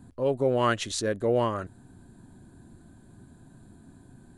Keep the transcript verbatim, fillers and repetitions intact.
"Oh, go on," she said. "Go on."